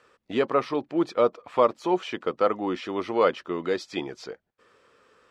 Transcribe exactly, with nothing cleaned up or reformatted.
Я прошел путь от фарцовщика, торгующего жвачкой у гостиницы,